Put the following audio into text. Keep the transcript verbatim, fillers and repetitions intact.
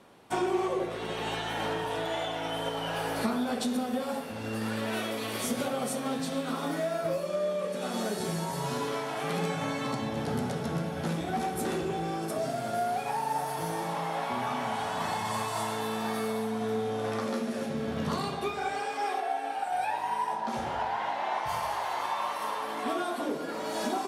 ካላችሁ ታዲያ ስጠራው ስማችሁን አሜን ታላችሁ